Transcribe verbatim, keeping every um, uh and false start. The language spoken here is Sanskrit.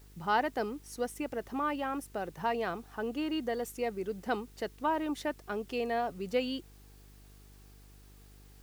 भारतं स्वस्य प्रथमायां स्पर्धायां हङ्गेरी दलस्य विरुद्धं चत्वारिंशत् अङ्केन विजयी